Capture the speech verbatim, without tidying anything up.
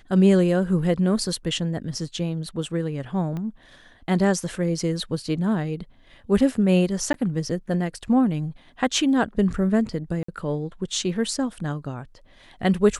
Amelia, who had no suspicion that Missus James was really at home, and, as the phrase is, was denied, would have made a second visit the next morning had she not been prevented by a cold which she herself now got, and which